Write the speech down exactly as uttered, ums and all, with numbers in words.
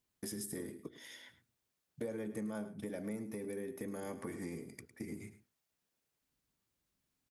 es este, ver el tema de la mente, ver el tema pues de, de,